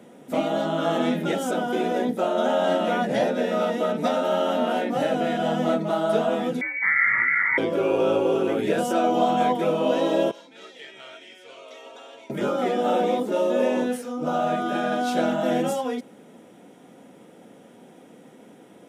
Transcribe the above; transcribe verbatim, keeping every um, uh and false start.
Fine, yes, I'm feeling fine. Heaven on my mind, heaven on my mind. Go, yes, I wanna go. Milk and honey flows, light that shines.